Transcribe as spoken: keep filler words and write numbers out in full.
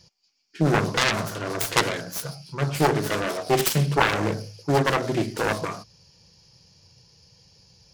Più lontana era la scadenza, maggiore sarà la percentuale cui avrà diritto la banca.